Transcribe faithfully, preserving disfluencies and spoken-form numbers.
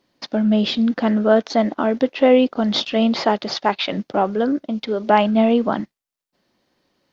Transformation converts an arbitrary constraint satisfaction problem into a binary one.